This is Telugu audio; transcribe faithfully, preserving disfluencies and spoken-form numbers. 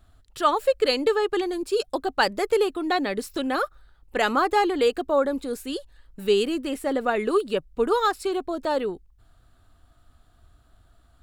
ట్రాఫిక్ రెండు వైపుల నుంచి ఒక పద్ధతి లేకుండా నడుస్తున్నా, ప్రమాదాలు లేకపోవడం చూసి వేరే దేశాల వాళ్ళు ఎప్పుడూ ఆశ్చర్యపోతారు.